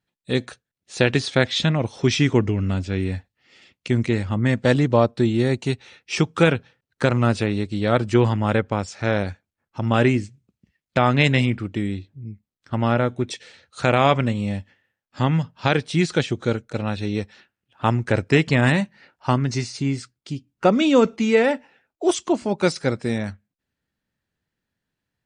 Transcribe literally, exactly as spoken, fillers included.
ایک سیٹسفیکشن اور خوشی کو ڈھونڈنا چاہیے، کیونکہ ہمیں پہلی بات تو یہ ہے کہ شکر کرنا چاہیے کہ یار جو ہمارے پاس ہے، ہماری ٹانگیں نہیں ٹوٹی ہوئی، ہمارا کچھ خراب نہیں ہے، ہم ہر چیز کا شکر کرنا چاہیے۔ ہم کرتے کیا ہیں؟ ہم جس چیز کی کمی ہوتی ہے اس کو فوکس کرتے ہیں۔